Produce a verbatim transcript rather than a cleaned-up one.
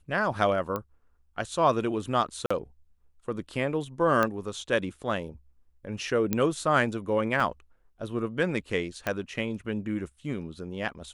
Now, however, I saw that it was not so, for the candles burned with a steady flame, and showed no signs of going out, as would have been the case had the change been due to fumes in the atmosphere.